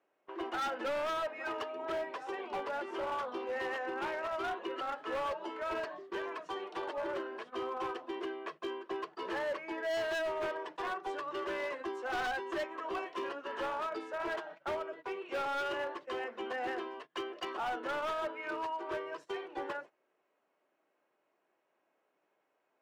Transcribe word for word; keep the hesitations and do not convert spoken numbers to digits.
I love you when you sing that song, yeah. I love you my throat, cause you sing the words wrong. Lady there, running down to the riptide, taking away to the dark side. I wanna be your left hand man. I love you when you're singing that.